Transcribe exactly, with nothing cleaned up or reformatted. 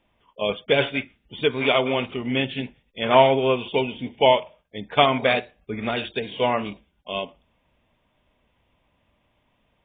uh, especially, specifically, I wanted to mention, and all the other soldiers who fought in combat for the United States Army. Uh,